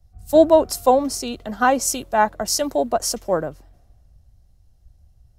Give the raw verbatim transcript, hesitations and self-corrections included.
Full Boat's foam seat and high seat back are simple but supportive.